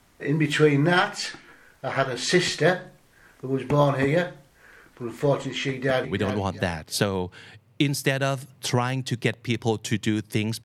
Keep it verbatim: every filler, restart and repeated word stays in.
In between that, I had a sister who was born here, but unfortunately she died. We don't want that. So instead of trying to get people to do things